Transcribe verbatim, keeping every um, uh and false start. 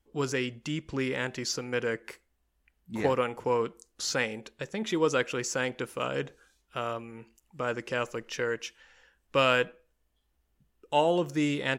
was a deeply anti-Semitic, yeah. quote-unquote, saint. I think she was actually sanctified um, by the Catholic Church. But all of the